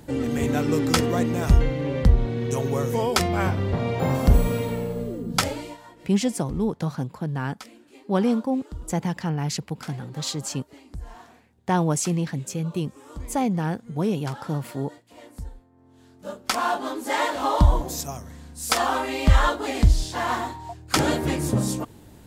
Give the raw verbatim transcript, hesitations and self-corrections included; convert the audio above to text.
It may not look good right now. Don't worry. 平时走路都很困难，我练功在他看来是不可能的事情，但我心里很坚定，再难我也要克服。Sorry. Sorry, I wish I could fix what's wrong.